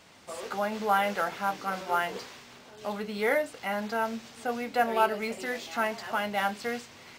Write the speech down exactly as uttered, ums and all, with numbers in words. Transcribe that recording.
going blind or have gone blind over the years, and um, so we've done a lot of research trying to find answers.